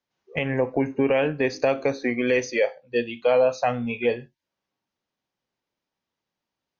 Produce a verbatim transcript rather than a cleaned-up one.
En lo cultural destaca su iglesia, dedicada a San Miguel.